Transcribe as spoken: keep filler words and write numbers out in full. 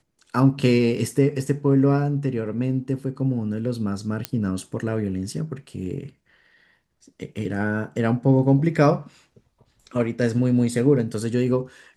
Aunque este, este pueblo anteriormente fue como uno de los más marginados por la violencia, porque e- era, era un poco complicado, ahorita es muy, muy seguro. Entonces yo digo,